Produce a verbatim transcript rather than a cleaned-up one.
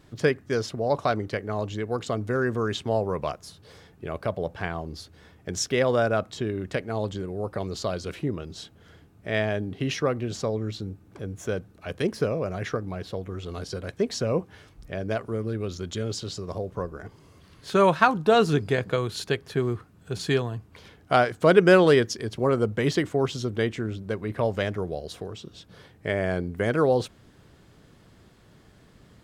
Take this wall climbing technology that works on very, very small robots, you know, a couple of pounds, and scale that up to technology that will work on the size of humans. And he shrugged his shoulders and, and said, I think so. And I shrugged my shoulders and I said, I think so. And that really was the genesis of the whole program. So how does a gecko stick to a ceiling? Uh, fundamentally, it's it's one of the basic forces of nature that we call van der Waals forces. And van der Waals